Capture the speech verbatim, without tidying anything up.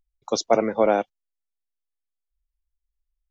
para mejorar.